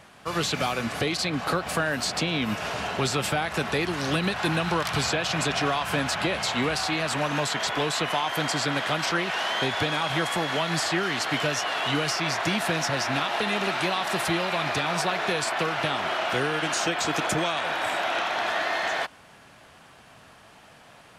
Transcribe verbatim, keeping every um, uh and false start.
Nervous about in facing Kirk Ferentz team was the fact that they limit the number of possessions that your offense gets. U S C has one of the most explosive offenses in the country. They've been out here for one series because U S C's defense has not been able to get off the field on downs like this. Third down. Third and six at the twelve.